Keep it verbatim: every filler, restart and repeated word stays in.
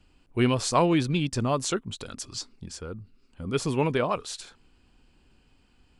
"We must always meet in odd circumstances," he said, "and this is one of the oddest."